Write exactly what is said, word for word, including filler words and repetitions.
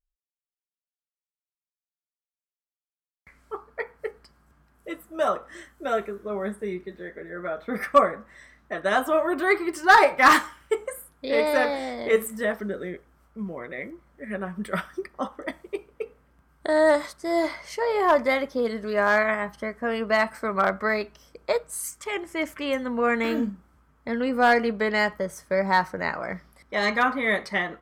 It's milk. Milk is the worst thing you can drink when you're about to record. And that's what we're drinking tonight, guys. Yeah. Except it's definitely morning. And I'm drunk already. Uh, to show you how dedicated we are after coming back from our break, it's ten fifty in the morning. And we've already been at this for half an hour. Yeah, I got here at ten.